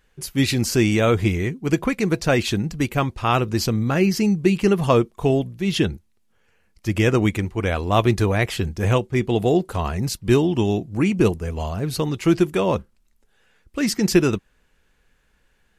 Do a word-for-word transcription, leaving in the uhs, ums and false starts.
It's Vision C E O here with a quick invitation to become part of this amazing beacon of hope called Vision. Together we can put our love into action to help people of all kinds build or rebuild their lives on the truth of God. Please consider the